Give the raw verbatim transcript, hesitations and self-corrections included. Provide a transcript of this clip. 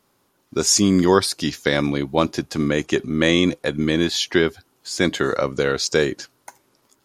The Sieniawski family wanted to make it main administrative centre of their estate.